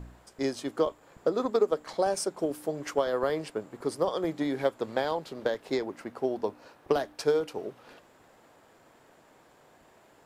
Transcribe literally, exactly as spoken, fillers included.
is you've got a little bit of a classical feng shui arrangement, because not only do you have the mountain back here, which we call the black turtle,